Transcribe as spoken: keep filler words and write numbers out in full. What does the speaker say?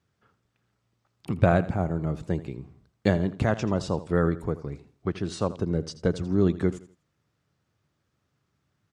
bad pattern of thinking and catching myself very quickly, which is something that's that's really good